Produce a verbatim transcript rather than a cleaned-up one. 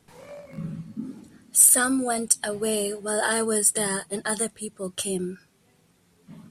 Some went away while I was there and other people came.